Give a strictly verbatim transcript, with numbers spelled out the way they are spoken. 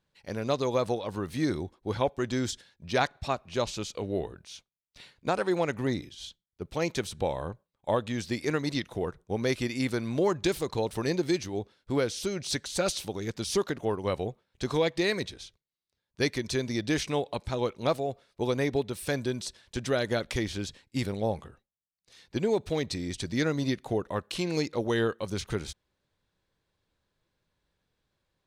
and another level of review will help reduce jackpot justice awards. Not everyone agrees. The plaintiff's bar argues the intermediate court will make it even more difficult for an individual who has sued successfully at the circuit court level to collect damages. They contend the additional appellate level will enable defendants to drag out cases even longer. The new appointees to the intermediate court are keenly aware of this criticism.